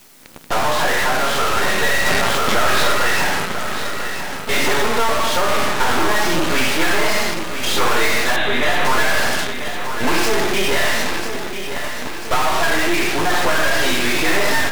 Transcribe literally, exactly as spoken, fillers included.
Vamos a dejarnos sorprender, sorpresa, sorpresa. El segundo son algunas intuiciones sobre las primeras monadas. Muy sencillas. Vamos a decir unas cuantas intuiciones